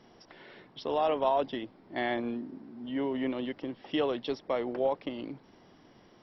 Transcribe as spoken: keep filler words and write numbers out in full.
There's a lot of algae, and you you know you can feel it just by walking